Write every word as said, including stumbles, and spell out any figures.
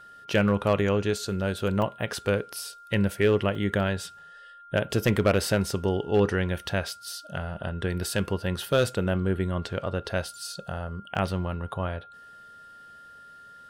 general cardiologists and those who are not experts in the field like you guys uh, to think about a sensible ordering of tests uh, and doing the simple things first and then moving on to other tests um, as and when required.